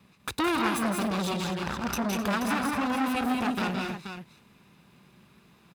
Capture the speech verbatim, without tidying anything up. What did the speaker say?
Kto je vlastne Syn Boží? O čom je kauza ochrannej firmy Pater?